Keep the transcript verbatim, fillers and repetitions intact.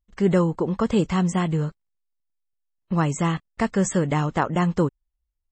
cứ đâu cũng có thể tham gia được. Ngoài ra, các cơ sở đào tạo đang tổ